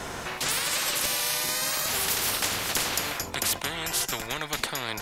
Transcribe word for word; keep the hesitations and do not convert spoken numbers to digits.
Experience the one-of-a-kind